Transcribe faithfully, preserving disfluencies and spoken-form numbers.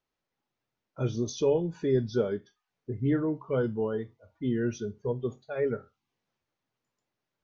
As the song fades out, the hero cowboy appears in front of Tyler.